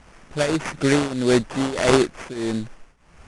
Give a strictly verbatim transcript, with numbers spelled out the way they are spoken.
Place green with G eighteen.